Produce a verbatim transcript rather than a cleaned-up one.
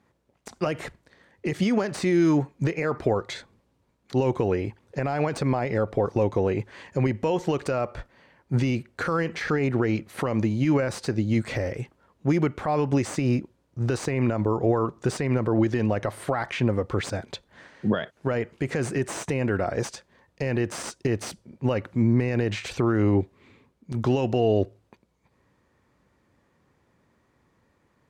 like if you went to the airport locally and I went to my airport locally and we both looked up the current trade rate from the U S to the U K, we would probably see the same number or the same number within like a fraction of a percent. Right. Right. Because it's standardized and it's, it's like managed through global